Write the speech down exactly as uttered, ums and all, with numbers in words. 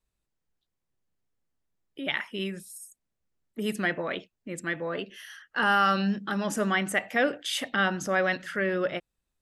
Yeah, he's he's my boy. He's my boy. Um, I'm also a mindset coach. Um, so I went through a